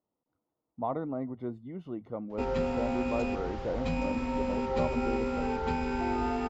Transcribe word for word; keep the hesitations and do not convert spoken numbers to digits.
Modern languages usually come with standard libraries that implement the most common data structures.